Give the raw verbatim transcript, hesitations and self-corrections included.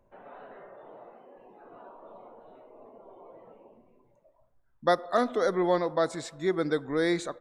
But unto every one of us is given the grace